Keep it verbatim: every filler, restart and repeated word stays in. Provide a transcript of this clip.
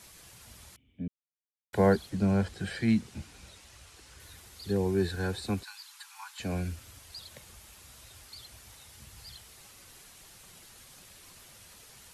In the part you don't have to feed. They always have something too much on.